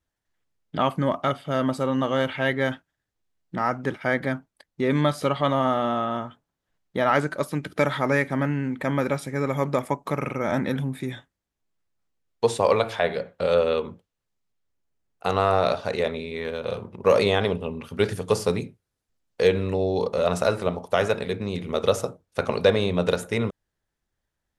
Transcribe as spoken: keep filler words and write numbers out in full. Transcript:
نعرف نوقفها مثلا، نغير حاجة، نعدل حاجة. يا إما الصراحة أنا يعني عايزك أصلا تقترح عليا كمان كام مدرسة كده لو هبدأ أفكر أنقلهم فيها. بص هقول لك حاجة. آم، أنا ه- يعني آم، رأيي يعني من من خبرتي في القصة دي، إنه أنا سألت لما كنت عايز أنقل ابني المدرسة، فكان قدامي مدرستين